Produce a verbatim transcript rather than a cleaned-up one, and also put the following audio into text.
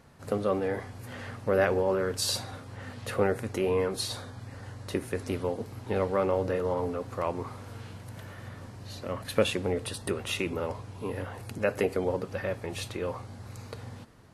comes on there, or that welder, it's two hundred fifty amps, two fifty volt. It'll run all day long, no problem. So, especially when you're just doing sheet metal, yeah, that thing can weld up to half inch steel.